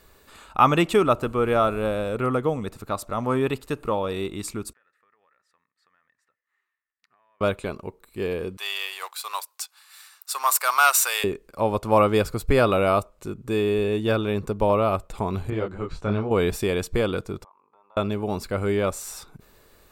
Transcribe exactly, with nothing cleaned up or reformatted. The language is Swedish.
Ja, men det är kul att det börjar eh, rulla igång lite för Kasper. Han var ju riktigt bra i, i slutspelet förra året, som, som jag minns det. Verkligen, och eh, det är ju också något som man ska ha med sig av att vara V S K-spelare, att det gäller inte bara att ha en hög högsta nivå i seriespelet, utan den nivån ska höjas